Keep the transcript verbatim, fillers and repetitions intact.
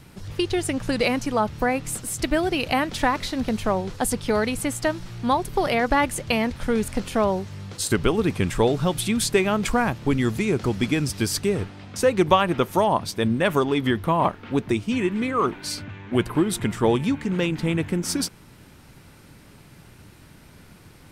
Features include anti-lock brakes, stability and traction control, a security system, multiple airbags, and cruise control. Stability control helps you stay on track when your vehicle begins to skid. Say goodbye to the frost and never leave your car with the heated mirrors. With cruise control, you can maintain a consistent